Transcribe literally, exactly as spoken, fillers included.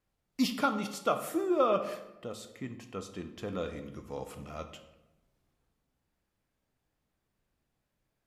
»Ich kann nichts dafür«, das Kind, das den Teller hingeworfen hat.